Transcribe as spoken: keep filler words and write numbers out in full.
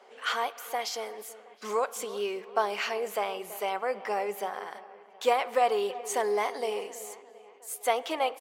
Hype Sessions, brought to you by Jose Zaragoza. Get ready to let loose. Stay connected.